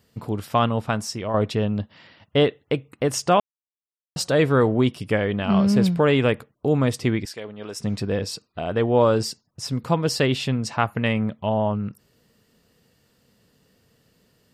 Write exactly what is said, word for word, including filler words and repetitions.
called Final Fantasy Origin. It it, it started just over a week ago now, mm. so it's probably like almost two weeks ago when you're listening to this. Uh, there was some conversations happening on